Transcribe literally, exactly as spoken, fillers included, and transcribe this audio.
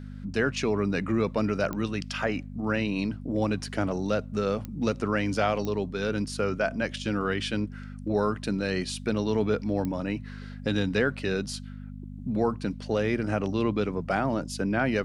their children that grew up under that really tight rein wanted to kind of let the let the reins out a little bit. And so that next generation worked and they spent a little bit more money. And then their kids worked and played and had a little bit of a balance. And now you have